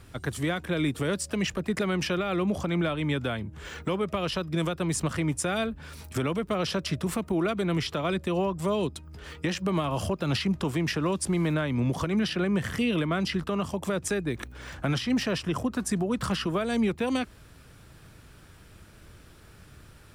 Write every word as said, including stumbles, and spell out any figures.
הכתבייה הכללית והיועצת המשפטית לממשלה לא מוכנים להרים ידיים. לא בפרשת גנבת המסמכים מצה"ל, ולא בפרשת שיתוף הפעולה בין המשטרה לטרור הגבעות. יש במערכות אנשים טובים שלא עוצמים עיניים ומוכנים לשלם מחיר למען שלטון החוק והצדק. אנשים שהשליחות הציבורית חשובה להם יותר מה...